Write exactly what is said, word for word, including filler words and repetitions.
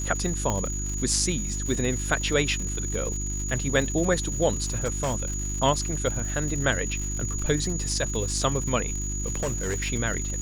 Captain Farmer was seized with an infatuation for the girl, and he went almost at once to her father, asking for her hand in marriage and proposing to settle a sum of money upon her if she married him.